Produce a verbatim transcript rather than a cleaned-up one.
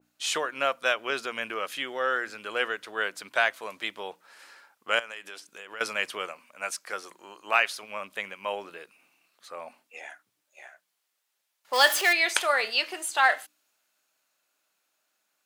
shorten up that wisdom into a few words and deliver it to where it's impactful and people, man, they just, it resonates with them. And that's because life's the one thing that molded it. So. Yeah, yeah. Well, let's hear your story. You can start